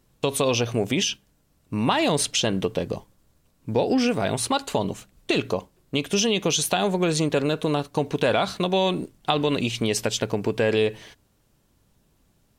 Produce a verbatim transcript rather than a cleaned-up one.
to co Orzech mówisz, mają sprzęt do tego, bo używają smartfonów. Tylko. Niektórzy nie korzystają w ogóle z internetu na komputerach, no bo albo ich nie stać na komputery,